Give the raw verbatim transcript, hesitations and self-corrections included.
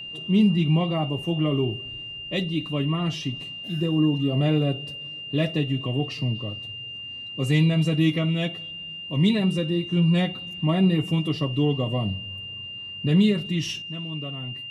mindig magába foglaló egyik vagy másik ideológia mellett letegyük a voksunkat. Az én nemzedékemnek, a mi nemzedékünknek ma ennél fontosabb dolga van. De miért is ne mondanánk